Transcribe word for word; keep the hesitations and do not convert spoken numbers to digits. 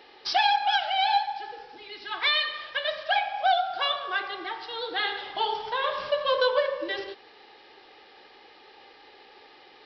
Shake my hand, just squeeze your hand, and the strength will come like a natural man. Oh, fasten for the witness.